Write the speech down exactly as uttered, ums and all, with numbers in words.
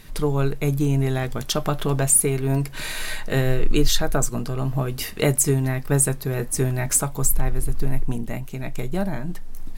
egyénileg, vagy csapatról beszélünk, és hát azt gondolom, hogy edzőnek, vezetőedzőnek, szakosztályvezetőnek, mindenkinek egyaránt.